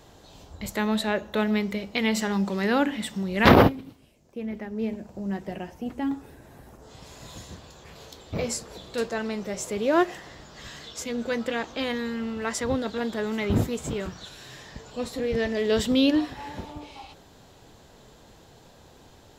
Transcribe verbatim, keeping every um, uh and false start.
Estamos actualmente en el salón comedor, es muy grande. Tiene también una terracita. Es totalmente exterior. Se encuentra en la segunda planta de un edificio construido en el dos mil.